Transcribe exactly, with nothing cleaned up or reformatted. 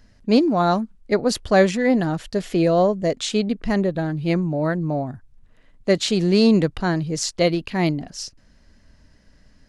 Meanwhile, it was pleasure enough to feel that she depended on him more and more, that she leaned upon his steady kindness.